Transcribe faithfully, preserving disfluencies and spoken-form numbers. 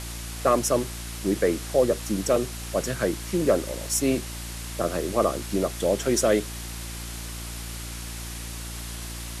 擔心會被拖入戰爭或者係挑釁俄羅斯，但係烏克蘭建立咗趨勢。